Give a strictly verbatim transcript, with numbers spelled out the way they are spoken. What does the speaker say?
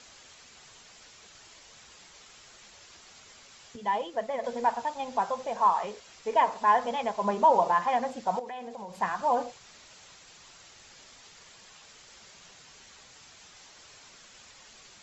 Thì đấy, vấn đề là tôi thấy bà thao tác nhanh quá, tôi phải hỏi. Với cả bà ơi, cái này là có mấy màu hả bà? Hay là nó chỉ có màu đen với màu xám thôi?